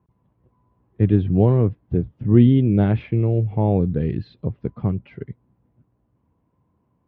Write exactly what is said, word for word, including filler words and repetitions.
It is one of the three national holidays of the country.